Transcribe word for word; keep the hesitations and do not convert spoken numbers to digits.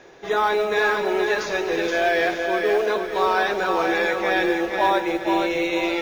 جعلناهم جسدا لا يأكلون الطعام وما كانوا خالدين